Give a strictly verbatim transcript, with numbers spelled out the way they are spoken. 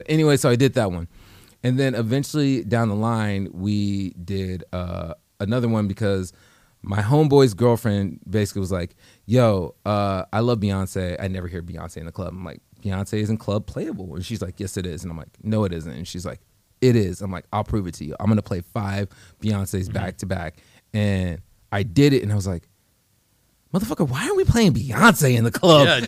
Anyway, so I did that one. And then eventually down the line, we did uh, another one because my homeboy's girlfriend basically was like, yo, uh, I love Beyonce. I never hear Beyonce in the club. I'm like, Beyonce isn't club playable. And she's like, yes, it is. And I'm like, no, it isn't. And she's like, it is. I'm like, I'll prove it to you. I'm going to play five Beyoncé's mm-hmm. back to back. And I did it. And I was like, motherfucker, why are we playing Beyonce in the club? Yeah,